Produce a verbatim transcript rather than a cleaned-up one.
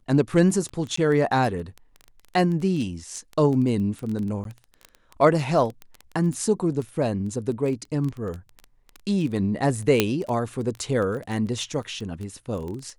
And the Princess Pulcheria added, "And these, O men from the north, are to help and succor the friends of the great emperor, even as they are for the terror and destruction of his foes.